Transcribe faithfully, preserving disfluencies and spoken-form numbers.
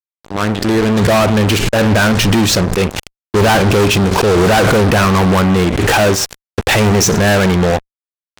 mindedly are in the garden and just bend down to do something without engaging the core, without going down on one knee, because the pain isn't there anymore.